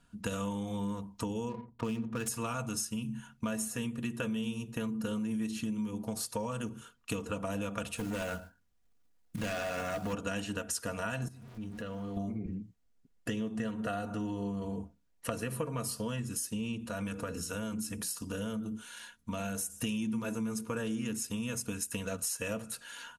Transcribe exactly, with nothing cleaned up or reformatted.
Então, tô, tô indo para esse lado, assim, mas sempre também tentando investir no meu consultório, porque eu trabalho a partir da, da abordagem da psicanálise, então eu Uhum. tenho tentado fazer formações, assim, tá me atualizando, sempre estudando, mas tem ido mais ou menos por aí, assim, as coisas têm dado certo.